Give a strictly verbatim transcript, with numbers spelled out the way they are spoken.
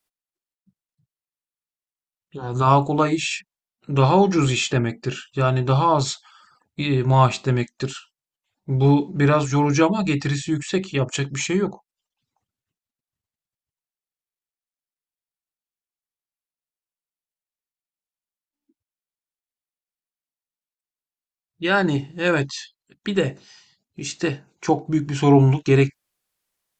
Yani daha kolay iş, daha ucuz iş demektir. Yani daha az e, maaş demektir. Bu biraz yorucu ama getirisi yüksek. Yapacak bir şey yok. Yani evet. Bir de işte çok büyük bir sorumluluk